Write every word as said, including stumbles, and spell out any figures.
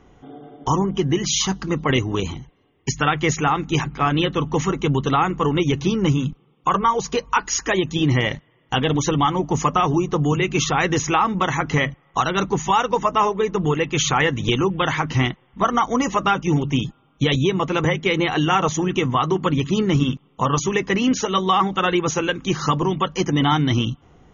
और उनके दिल शक में पड़े हुए हैं। इस तरह के इस्लाम की हक्कानियत और कुफ्र के बुतलान पर उन्हें यकीन नहीं और ना उसके अक्स का यकीन है। अगर मुसलमानों को फतह हुई तो बोले कि शायद इस्लाम बरहक है, और अगर कुफ्फार को फतह हो गई तो बोले कि शायद ये लोग बरहक हैं, वरना उन्हें फतह क्यों होती। या ये मतलब है कि इन्हें अल्लाह रसूल के वादों पर यकीन नहीं और रसूल करीम सल्लल्लाहु अलैहि वसल्लम की खबरों पर इत्मीनान नहीं।